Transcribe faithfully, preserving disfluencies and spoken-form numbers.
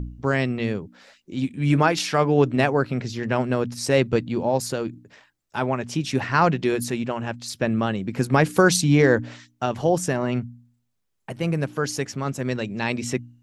brand new. You, you might struggle with networking because you don't know what to say, but you also, I want to teach you how to do it so you don't have to spend money. Because my first year of wholesaling, I think in the first six months, I made like ninety-six